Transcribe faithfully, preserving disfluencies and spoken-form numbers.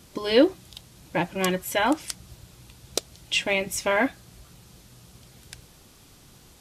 blue, wrap around itself, transfer,